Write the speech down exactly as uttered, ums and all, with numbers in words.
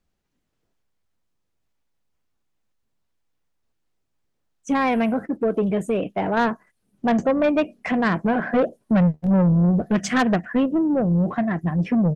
ใช่มันก็คือโปรตีนเกษตรแต่ว่ามันก็ไม่ได้ขนาดว่าเฮ้ยเหมือนหมูรสชาติแบบเฮ้ยนี่หมูขนาดนั้นคือหมู